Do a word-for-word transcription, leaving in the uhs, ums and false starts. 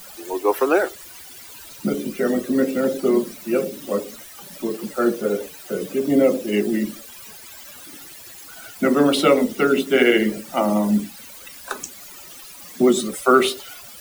we'll go from there. Mister Chairman, Commissioner, so, yep, what, we're prepared to, to give you an update. We, November seventh, Thursday, um, was the first